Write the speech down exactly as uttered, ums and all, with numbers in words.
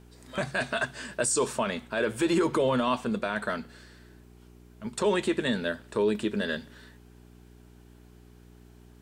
That's so funny. I had a video going off in the background. I'm totally keeping it in there. Totally keeping it in.